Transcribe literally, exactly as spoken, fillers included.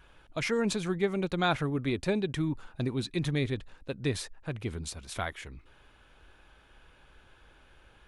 Assurances were given that the matter would be attended to, and it was intimated that this had given satisfaction.